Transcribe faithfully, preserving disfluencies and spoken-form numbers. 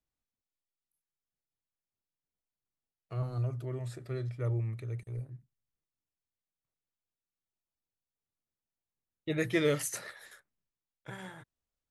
اه انا قلت برضه نص ايطاليا دي تلعب ام كده كده يعني. كده كده يا اسطى.